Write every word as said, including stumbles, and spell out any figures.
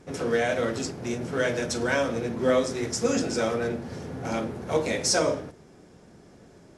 infrared or just the infrared that's around, and it grows the exclusion zone. And um, okay, so